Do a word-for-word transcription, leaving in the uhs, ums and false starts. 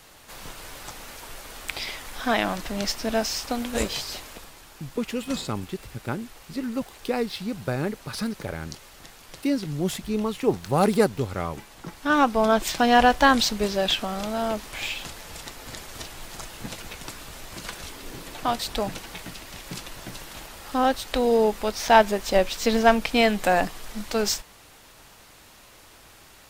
Ha, ja mam pewnie teraz stąd wyjść. بہٕ چھُس نہٕ سمجھتھ ہیکان زِ لُکھ کیازِ چھِ یہِ بینڈ پسند کران. تہنٛز موسیقی منٛز چھُ واریاہ دہراو. A, bo ona cwaniara tam sobie zeszła. No dobrze. Chodź tu. Chodź tu, podsadzę cię. Przecież zamknięte. No to jest...